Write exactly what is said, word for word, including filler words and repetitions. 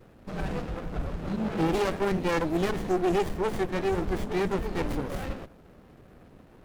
Duly appointed, Williams to be his first secretary of the state of Texas.